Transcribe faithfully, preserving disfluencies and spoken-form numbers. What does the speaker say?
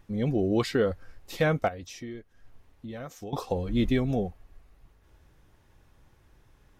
名古屋市天白区盐府口一丁目。